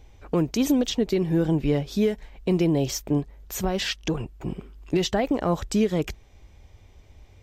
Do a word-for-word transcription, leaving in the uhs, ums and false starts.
Und diesen Mitschnitt, den hören wir hier in den nächsten zwei Stunden. Wir steigen auch direkt